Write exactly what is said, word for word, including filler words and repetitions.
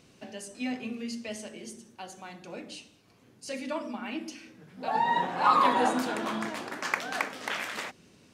dass ihr Englisch besser ist als mein Deutsch. So if you don't mind, um, I'll give this in German.